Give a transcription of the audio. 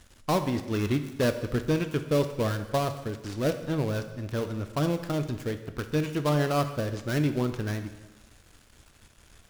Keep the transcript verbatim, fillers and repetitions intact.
Obviously, at each step, the percentage of feldspar and phosphorus is less and less until in the final concentrate, the percentage of iron oxide is ninety-one to ninety.